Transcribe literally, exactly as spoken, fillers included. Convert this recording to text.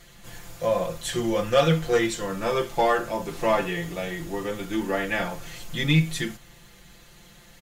uh, to another place or another part of the project, like we're going to do right now, you need to